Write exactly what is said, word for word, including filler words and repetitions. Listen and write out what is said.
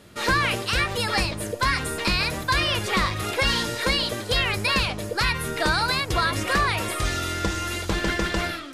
Heart, ambulance, bus, and fire truck. Clean, clean, here and there. Let's go and wash cars.